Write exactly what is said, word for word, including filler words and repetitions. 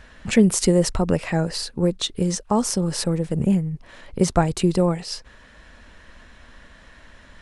Entrance to this public house, which is also a sort of an inn, is by two doors.